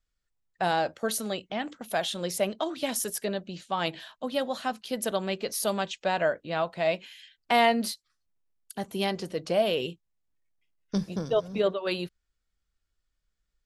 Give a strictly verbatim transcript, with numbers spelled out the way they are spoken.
uh, personally and professionally, saying, oh, yes, it's going to be fine. Oh, yeah, we'll have kids. It'll make it so much better. Yeah, okay. And at the end of the day, mm-hmm. you still feel the way you